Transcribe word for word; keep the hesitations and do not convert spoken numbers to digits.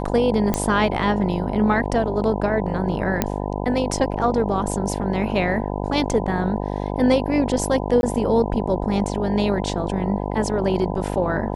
played in a side avenue and marked out a little garden on the earth, and they took elder blossoms from their hair, planted them, and they grew just like those the old people planted when they were children, as related before.